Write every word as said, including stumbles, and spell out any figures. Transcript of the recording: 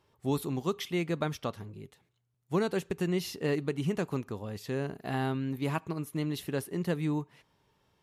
wo es um Rückschläge beim Stottern geht. Wundert euch bitte nicht äh, über die Hintergrundgeräusche. Ähm, wir hatten uns nämlich für das Interview